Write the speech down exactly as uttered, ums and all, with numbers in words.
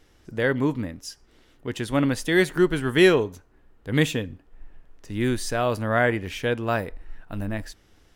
their movements, which is when a mysterious group is revealed. Their mission: to use Sal's notoriety to shed light on the next